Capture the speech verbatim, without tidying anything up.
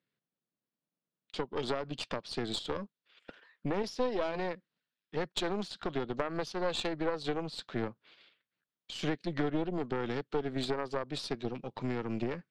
Çok özel bir kitap serisi o. Neyse yani hep canım sıkılıyordu. Ben mesela şey biraz canımı sıkıyor. Sürekli görüyorum ya böyle hep böyle vicdan azabı hissediyorum okumuyorum diye.